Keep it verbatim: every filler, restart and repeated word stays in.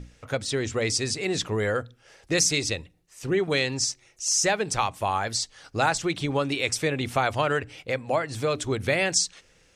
Cup Series races in his career. This season, three wins, seven top fives. Last week, he won the Xfinity five hundred at Martinsville to advance